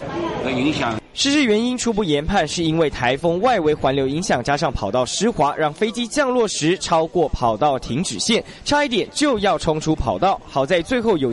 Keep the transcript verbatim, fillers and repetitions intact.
影响。失事原因初步研判是因为台风外围环流影响，加上跑道湿滑，让飞机降落时超过跑道停止线，差一点就要冲出跑道。好在最后有